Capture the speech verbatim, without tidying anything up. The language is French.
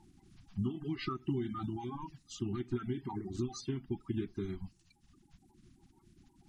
Nombreux châteaux et manoirs sont réclamés par leurs anciens propriétaires.